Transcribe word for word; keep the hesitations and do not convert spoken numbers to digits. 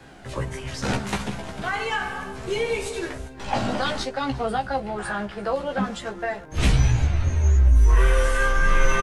Maria, yine düştü. Buradan çıkan kozak kabuğu sanki doğrudan çöpe.